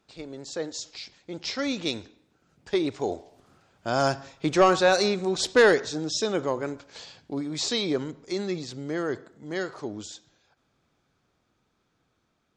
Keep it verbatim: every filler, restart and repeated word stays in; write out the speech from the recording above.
him in a sense tr- intriguing people. Uh, he drives out evil spirits in the synagogue, and we, we see him in these mirac- miracles